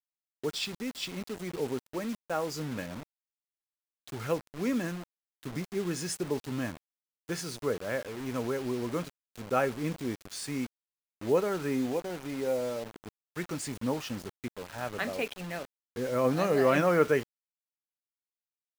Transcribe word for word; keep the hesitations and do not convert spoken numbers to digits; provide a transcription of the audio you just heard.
What she did, she interviewed over twenty thousand men to help women to be irresistible to men. This is great. I, you know, we're, we're going to, to dive into it to see what are the what are the, uh, the preconceived notions that people have about. I'm taking notes. Uh, oh no, I know you're taking.